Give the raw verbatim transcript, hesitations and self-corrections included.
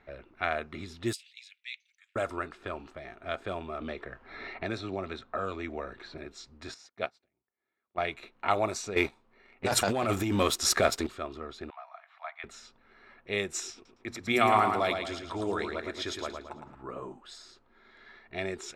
Uh, he's just he's a big reverent film fan, uh, film uh, maker, and this is one of his early works, and it's disgusting. Like I want to say, it's one of the most disgusting films I've ever seen in my life. Like it's it's it's beyond, beyond like, like just gory. Like it's just like gross, and it's